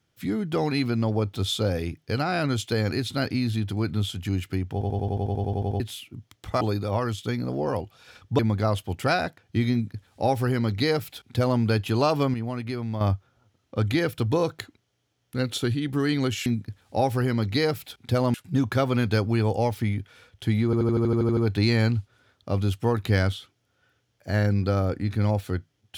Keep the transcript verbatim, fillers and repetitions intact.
if you don't even know what to say, and I understand it's not easy to witness to Jewish people. It's probably the hardest thing in the world. But give him a gospel tract. You can offer him a gift. Tell him that you love him. You want to give him a, a gift, a book. That's the Hebrew English. You can offer him a gift. Tell him new covenant that we'll offer you, to you at the end of this broadcast. And uh, you can offer it